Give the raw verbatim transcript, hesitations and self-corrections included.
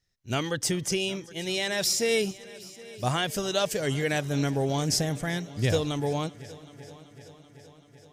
Number two team in the N F C, behind Philadelphia. Are you going to have them number one, San Fran? Yeah. Still number one?